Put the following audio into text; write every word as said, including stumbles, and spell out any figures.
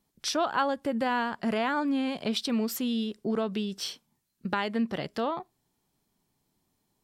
Čo ale teda reálne ešte musí urobiť Biden preto,